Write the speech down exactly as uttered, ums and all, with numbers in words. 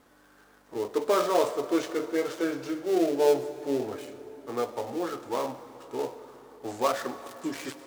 Вот, то, пожалуйста, точка ти эр шесть джи го вам в помощь. Она поможет вам что в вашем существовании.